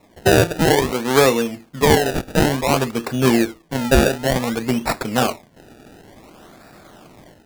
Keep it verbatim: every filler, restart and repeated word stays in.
All hours of rowing, Dole climbed out of the canoe and led down on the beach canal.